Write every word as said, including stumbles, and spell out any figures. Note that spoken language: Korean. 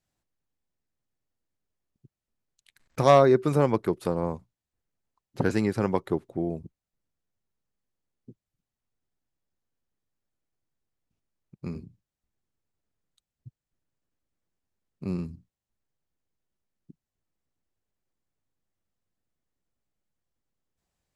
다 예쁜 사람밖에 없잖아. 잘생긴 사람밖에 없고. 음, 음,